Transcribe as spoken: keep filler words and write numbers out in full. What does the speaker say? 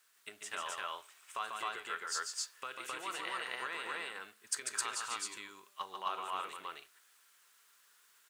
Intel five gigahertz. But if, but you, if you want to add RAM, RAM, it's going to cost you a lot, a lot of money.